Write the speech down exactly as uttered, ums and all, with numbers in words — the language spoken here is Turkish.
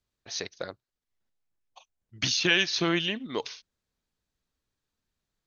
Gerçekten. Bir şey söyleyeyim mi?